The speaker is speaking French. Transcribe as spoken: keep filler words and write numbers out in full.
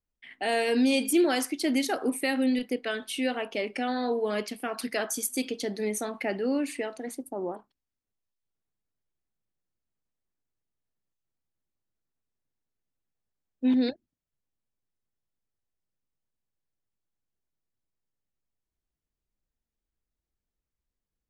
Euh, mais dis-moi, est-ce que tu as déjà offert une de tes peintures à quelqu'un ou euh, tu as fait un truc artistique et tu as donné ça en cadeau? Je suis intéressée de savoir. Mhm.